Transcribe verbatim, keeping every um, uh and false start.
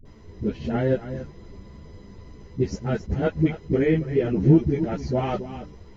तो शायद इस आध्यात्मिक प्रेम की अनुभूति का स्वाद